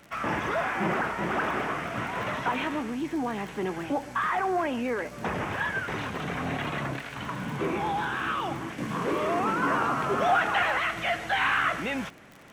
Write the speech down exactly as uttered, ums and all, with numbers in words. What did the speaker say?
I have a reason why I've been away. Well, I don't want to hear it. What the heck is that? Ninja.